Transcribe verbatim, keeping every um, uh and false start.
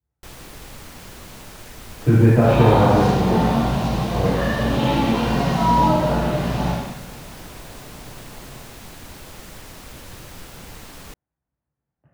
Se détacher vraiment.